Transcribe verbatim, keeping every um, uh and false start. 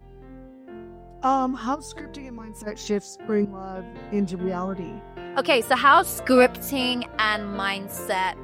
Um, how scripting and mindset shifts bring love into reality? Okay, so how scripting and mindset